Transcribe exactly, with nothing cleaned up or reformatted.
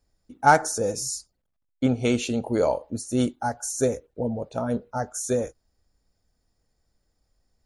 access in Haitian Creole. You say accès one more time, accès.